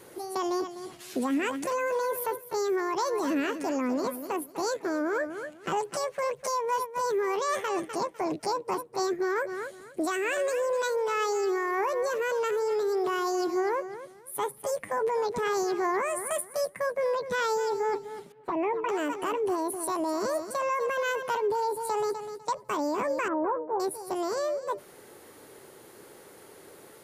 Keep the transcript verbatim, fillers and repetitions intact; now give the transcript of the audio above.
चले जहाँ खिलौने सस्ते हो रे, जहाँ खिलौने सस्ते हो, हल्के फुल्के बस्ते हो रे, हल्के फुल्के बस्ते हो, जहाँ नहीं महंगाई हो, जहाँ नहीं महंगाई हो, सस्ती खूब मिठाई हो, सस्ती खूब मिठाई हो। चलो बनाकर भेज चले, चलो बनाकर भेज चले, ये परियों बालों भेज चले।